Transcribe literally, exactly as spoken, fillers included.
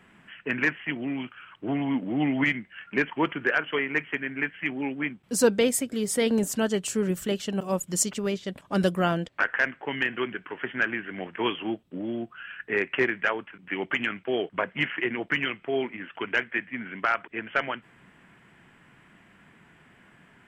and let's see who who will win. Let's go to the actual election and let's see who will win. So basically you're saying it's not a true reflection of the situation on the ground. I can't comment on the professionalism of those who, who uh, carried out the opinion poll. But if an opinion poll is conducted in Zimbabwe and someone